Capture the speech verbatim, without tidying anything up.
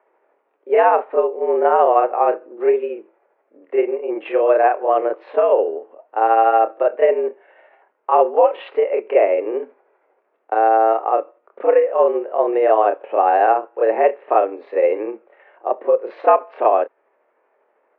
Yeah, I thought, well, no, I, I really didn't enjoy that one at all. Uh, but then I watched it again. Uh, I put it on, on the iPlayer with headphones in. I put the subtitles.